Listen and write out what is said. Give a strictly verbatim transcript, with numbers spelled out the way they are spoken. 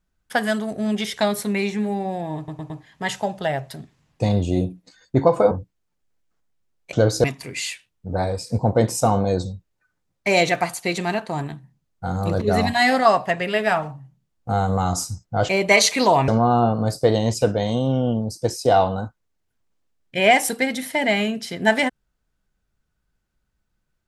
fazendo um descanso mesmo mais completo. Entendi. E qual foi o... Deve ser Metros. dez, em competição mesmo. É, já participei de maratona. Ah, Inclusive legal. na Europa, é bem legal. Ah, massa. Acho que É dez é quilômetros. uma, uma experiência bem especial, né? É super diferente. Na